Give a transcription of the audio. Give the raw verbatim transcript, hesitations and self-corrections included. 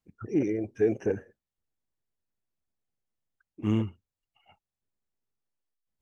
إيه أنت أنت إمم.